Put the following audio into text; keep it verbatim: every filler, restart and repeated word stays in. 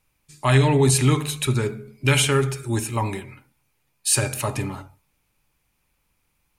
"I always looked to the desert with longing," said Fatima.